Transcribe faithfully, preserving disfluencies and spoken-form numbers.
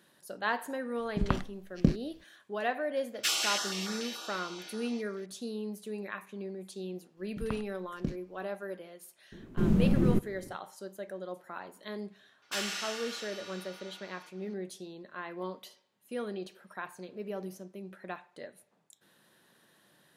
So that's my rule I'm making for me. Whatever it is that's stopping you from doing your routines, doing your afternoon routines, rebooting your laundry, whatever it is, um, make a rule for yourself. So it's like a little prize. And I'm probably sure that once I finish my afternoon routine, I won't feel the need to procrastinate. Maybe I'll do something productive.